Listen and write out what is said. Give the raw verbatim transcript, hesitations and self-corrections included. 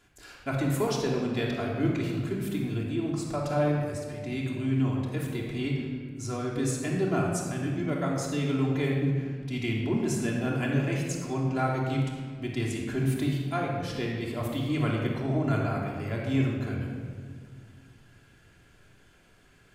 Nach den Vorstellungen der drei möglichen künftigen Regierungsparteien S P D, Grüne und F D P soll bis Ende März eine Übergangsregelung gelten, die den Bundesländern eine Rechtsgrundlage gibt, mit der sie künftig eigenständig auf die jeweilige Corona-Lage reagieren können.